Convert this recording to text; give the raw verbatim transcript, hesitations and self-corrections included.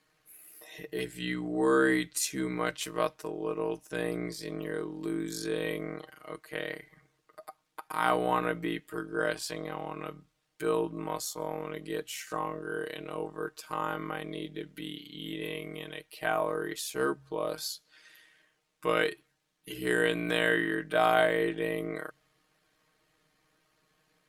if you worry too much about the little things and you're losing, okay, I want to be progressing, I want to build muscle, I want to get stronger, and over time I need to be eating in a calorie surplus, but here and there you're dieting, or